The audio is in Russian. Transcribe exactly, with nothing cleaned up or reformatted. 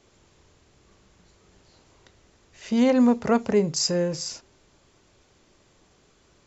фильмы про принцесс